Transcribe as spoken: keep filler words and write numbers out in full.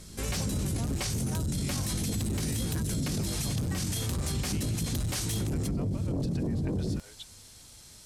The number of today's episode.